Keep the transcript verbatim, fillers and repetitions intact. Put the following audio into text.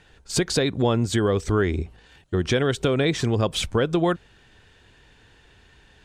six eight one zero three. Your generous donation will help spread the word.